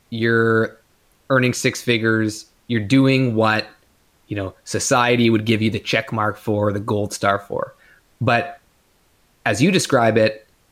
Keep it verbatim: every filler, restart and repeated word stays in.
you're earning six figures, you're doing what, you know, society would give you the check mark for, the gold star for. But as you describe it,